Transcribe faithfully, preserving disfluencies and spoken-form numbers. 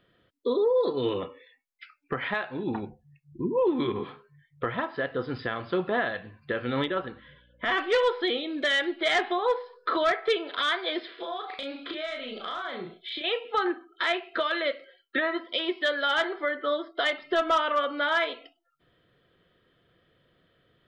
Ooh, perhaps. Ooh, ooh. Perhaps that doesn't sound so bad. Definitely doesn't. Have you seen them devils? Courting on his folk and carrying on. Shameful, I call it. There's a salon for those types tomorrow night.